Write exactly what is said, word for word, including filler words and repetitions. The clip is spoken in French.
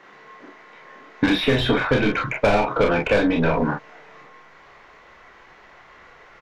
Le ciel s'offrait de toutes parts comme un calme énorme.